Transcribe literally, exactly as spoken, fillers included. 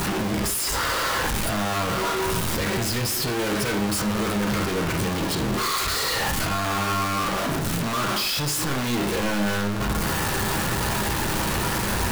Więc uh, jakby zwiastuje tego samochodu naprawdę dobre wyniki. Uh, ma trzysta mil... Uh,